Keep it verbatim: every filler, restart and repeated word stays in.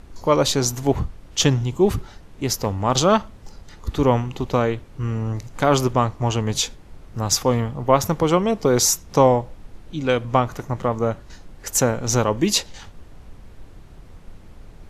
składa się z dwóch czynników. Jest to marża, którą tutaj hmm, każdy bank może mieć na swoim własnym poziomie. To jest to, ile bank tak naprawdę chce zarobić.